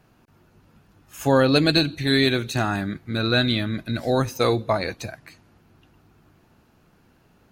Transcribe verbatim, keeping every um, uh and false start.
For a limited period of time, Millennium and Ortho Biotech.